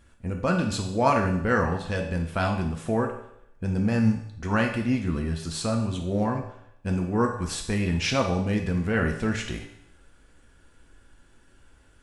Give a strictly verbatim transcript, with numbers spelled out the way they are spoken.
An abundance of water in barrels had been found in the fort, and the men drank it eagerly as the sun was warm, and the work with spade and shovel made them very thirsty.